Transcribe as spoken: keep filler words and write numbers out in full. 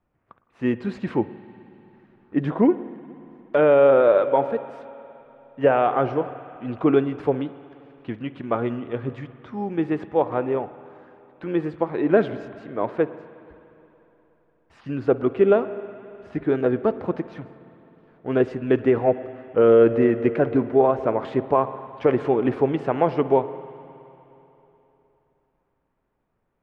C'est tout ce qu'il faut. Et du coup, euh, bah, en fait, il y a un jour, une colonie de fourmis qui est venue, qui m'a réuni- réduit tous mes espoirs à néant. Tous mes espoirs. Et là, je me suis dit, mais en fait, ce qui nous a bloqués là, c'est qu'on n'avait pas de protection. On a essayé de mettre des rampes, euh, des, des cales de bois, ça marchait pas. Tu vois, les, four- les fourmis, ça mange le bois.